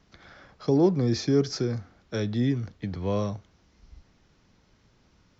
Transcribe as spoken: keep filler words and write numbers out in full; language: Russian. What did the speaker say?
холодное сердце один и два